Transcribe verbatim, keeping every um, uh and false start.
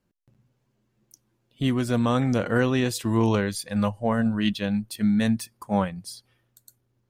He was among the earliest rulers in the Horn region to mint coins.